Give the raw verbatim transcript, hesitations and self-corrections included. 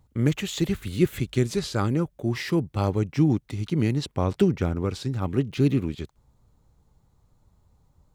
مےٚ چھ صرف یہ فکر ز سانیٚو کوششو باوجود تہ ہیٚکہ میٲنس پالتو جانور سٕنٛدۍ حملہٕ جٲری روزتھ۔